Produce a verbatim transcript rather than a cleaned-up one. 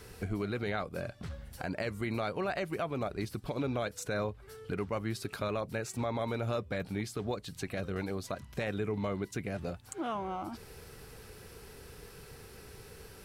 who were living out there. And every night, or like every other night, they used to put on a Knight's Tale. Little brother used to curl up next to my mum in her bed and they used to watch it together, and it was like their little moment together. Aww.